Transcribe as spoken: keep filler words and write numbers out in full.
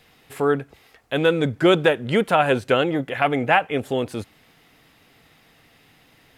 And then the good that Utah has done, you're having that influences